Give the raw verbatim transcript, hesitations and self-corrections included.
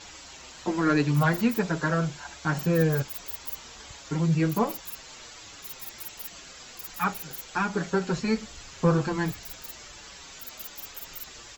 Como la de Jumanji que sacaron hace algún tiempo. Ah, ah perfecto, sí, por lo que me...